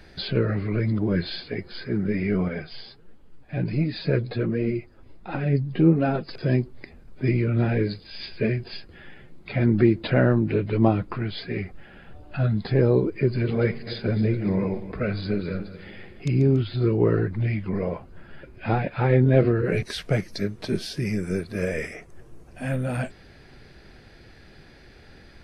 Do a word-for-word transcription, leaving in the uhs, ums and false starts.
professor of linguistics in the U S, and he said to me, I do not think the United States can be termed a democracy until it elects a Negro president. He used the word Negro. I, I never expected to see the day, and I